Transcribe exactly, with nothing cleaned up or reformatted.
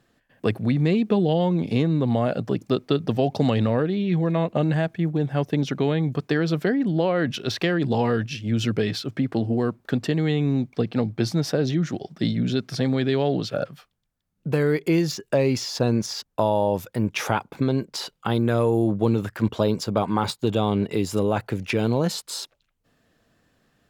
like we may belong in the like the, the, the vocal minority who are not unhappy with how things are going, but there is a very large, a scary large user base of people who are continuing like, you know, business as usual. They use it the same way they always have. There is a sense of entrapment. I know one of the complaints about Mastodon is the lack of journalists.